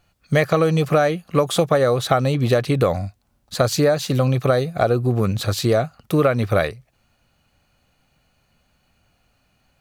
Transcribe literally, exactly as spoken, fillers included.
मेघालयनिफ्राय लोकसभायाव सानै बिजाथि दं, सासेया शिलंनिफ्राय आरो गुबुन सासेया तुरानिफ्राय।